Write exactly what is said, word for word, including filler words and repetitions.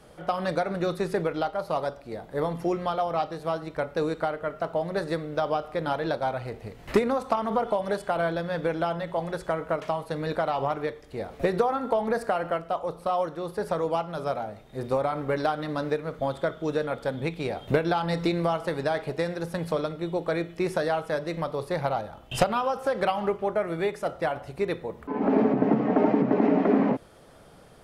कार्यकर्ताओं ने गर्मजोशी से बिरला का स्वागत किया एवं फूलमाला और आतिशबाजी करते हुए कार्यकर्ता कांग्रेस जिंदाबाद के नारे लगा रहे थे। तीनों स्थानों पर कांग्रेस कार्यालय में बिरला ने कांग्रेस कार्यकर्ताओं से मिलकर आभार व्यक्त किया। इस दौरान कांग्रेस कार्यकर्ता उत्साह और जोश से सरोबार नजर आए। इस दौरान बिरला ने मंदिर में पहुंचकर पूजन अर्चन भी किया। बिरला ने तीन बार से विधायक हितेंद्र सिंह सोलंकी को करीब तीस हजार से अधिक मतों से हराया। सनावद से ग्राउंड रिपोर्टर विवेक सत्यार्थी की रिपोर्ट।